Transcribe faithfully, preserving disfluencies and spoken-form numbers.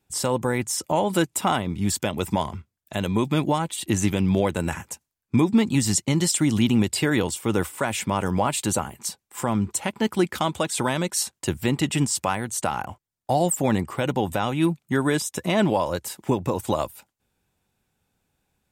celebrates all the time you spent with mom. And a Movement watch is even more than that. Movement uses industry-leading materials for their fresh, modern watch designs, from technically complex ceramics to vintage-inspired style, all for an incredible value your wrist and wallet will both love.